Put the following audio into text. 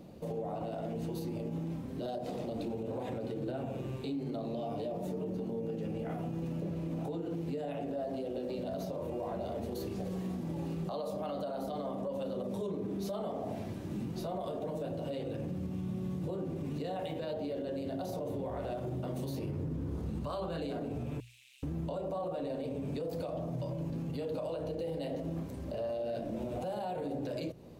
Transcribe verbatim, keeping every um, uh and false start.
على أنفسهم لا تقنطوا من رحمة الله إن الله يغفر الذنوب جميعا قل يا عبادي الذين أسرفوا على أنفسهم. Allah subhanahu wa ta'ala sanoo profeetalla, qul, sano, sanoi profeetta heille, qul ya ibadiya alladhina asrafu ala anfusihim. Palvelijani, oi palvelijani, jotka, jotka olette tehneet ää, vääryyttä